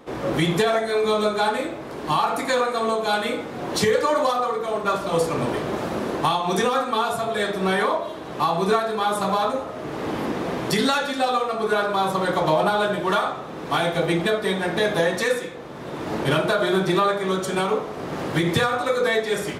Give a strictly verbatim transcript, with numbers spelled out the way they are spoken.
విద్యారంగంలో కానీ ఆర్థిక రంగంలో కానీ చేదోడు వాదోడుగా ఉండాల్సిన అవసరం ఉంది. ఆ ముదిరాజు మహాసభలు ఏతున్నాయో ఆ ముదిరాజు మహాసభలు జిల్లా జిల్లాలో ఉన్న ముదిరాజు మహాసభ యొక్క భవనాలన్నీ కూడా మా యొక్క విజ్ఞప్తి ఏంటంటే, దయచేసి మీరంతా వివిధ జిల్లాలకు వెళ్ళి వచ్చినారు, విద్యార్థులకు దయచేసి